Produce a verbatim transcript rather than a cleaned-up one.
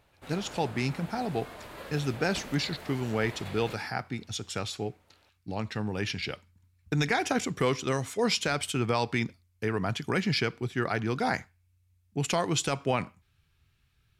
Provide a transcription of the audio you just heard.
That is called being compatible. It is the best research-proven way to build a happy and successful long-term relationship. In the Guy Types approach, there are four steps to developing a romantic relationship with your ideal guy. We'll start with step one.